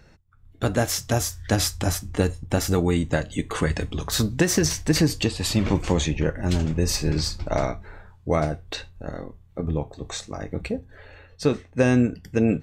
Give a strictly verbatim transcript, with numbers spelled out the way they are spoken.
But that's that's that's that's that that's the way that you create a block. So this is this is just a simple procedure, and then this is uh, what uh, a block looks like. Okay, so then then